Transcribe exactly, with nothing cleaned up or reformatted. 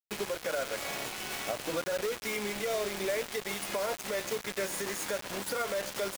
को बरकरार रखें। आपको बता दें टीम इंडिया और इंग्लैंड के बीच पांच मैचों की टेस्ट सीरीज का दूसरा मैच कल